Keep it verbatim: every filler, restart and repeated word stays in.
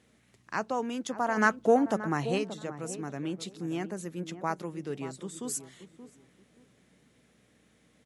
Atualmente, o Paraná conta com uma rede de aproximadamente quinhentas e vinte e quatro ouvidorias do SUS